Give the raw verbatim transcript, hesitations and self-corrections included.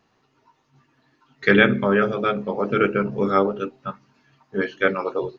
Кэлэн ойох ылан оҕо төрөтөн уһаабытыттан үөскään олоробут